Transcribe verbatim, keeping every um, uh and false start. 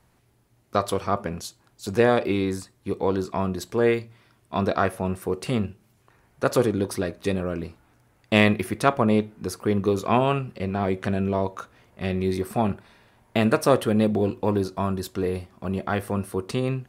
That's what happens. So there is your always on display on the iPhone fourteen. That's what it looks like generally. And if you tap on it, the screen goes on, and now you can unlock and use your phone. And that's how to enable always on display on your iPhone fourteen